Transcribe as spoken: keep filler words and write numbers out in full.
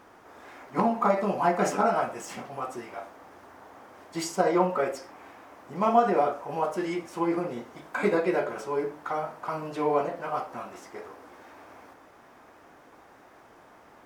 よんかいとも毎回去らないんですよ、お祭りが。実際よんかいつ今まではお祭りそういうふうにいっかいだけだからそういうか感情はねなかったんですけど、